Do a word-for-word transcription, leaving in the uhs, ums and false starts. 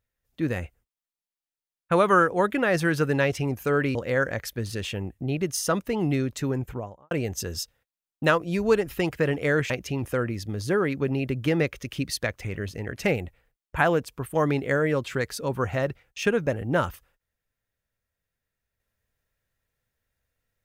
do they? However, organizers of the nineteen thirty Air Exposition needed something new to enthrall audiences. Now, you wouldn't think that an air show in nineteen thirties Missouri would need a gimmick to keep spectators entertained. Pilots performing aerial tricks overhead should have been enough.